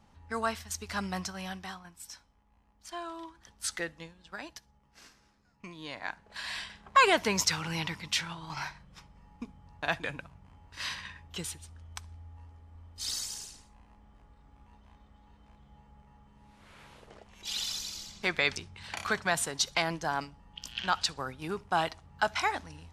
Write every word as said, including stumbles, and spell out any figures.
Your wife has become mentally unbalanced. So, that's good news, right? Yeah. I got things totally under control. I don't know. Kisses. Hey, baby. Quick message, and, um, not to worry you, but apparently